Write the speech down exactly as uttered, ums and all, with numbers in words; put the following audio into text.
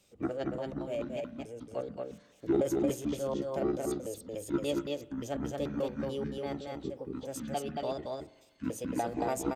bez preciso precisamente zastavit que se